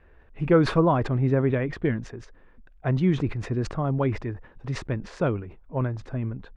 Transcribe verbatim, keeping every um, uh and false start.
He goes for light on his everyday experiences, and usually considers time wasted that is spent solely on entertainment.